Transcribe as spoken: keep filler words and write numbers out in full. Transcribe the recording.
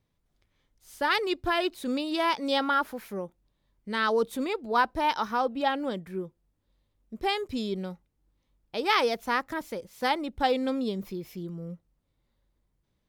Saa nnipa yi tumi yɛ nneɛma afoforɔ, na wɔtumi boa pɛ ɔhaw bi ano aduro. Mpɛn pii no, ɛyɛ a yɛtaa ka sɛ saa nnipa yi nom yɛ mfeefeemu.